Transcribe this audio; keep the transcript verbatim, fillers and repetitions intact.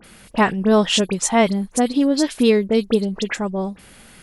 Captain Bill shook his head and said he was afeard they'd get into trouble.